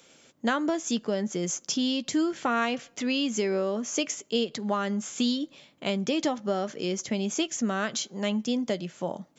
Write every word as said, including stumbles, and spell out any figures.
number sequence is T two five three zero six eight one C and date of birth is twenty six March nineteen thirty four